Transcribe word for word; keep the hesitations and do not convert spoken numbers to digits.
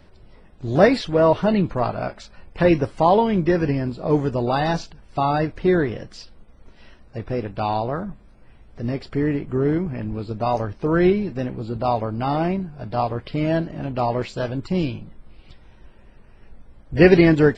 Lacewell Hunting Products paid the following dividends over the last five periods. They paid a dollar. The next period it grew and was a dollar three, then it was a dollar nine, a dollar ten, and a dollar seventeen. Dividends are